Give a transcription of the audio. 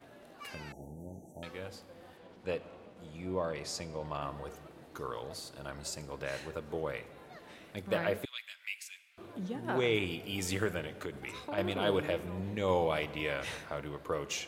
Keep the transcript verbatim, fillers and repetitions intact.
convenient, I guess, that you are a single mom with girls and I'm a single dad with a boy. Like that, right. I feel like that makes it yeah. way easier than it could be. Totally. I mean, I would have no idea how to approach